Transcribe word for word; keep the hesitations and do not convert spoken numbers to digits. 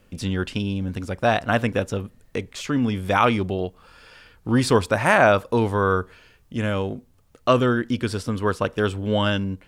in your team and things like that. And I think that's a extremely valuable resource to have over, you know, other ecosystems where it's like there's one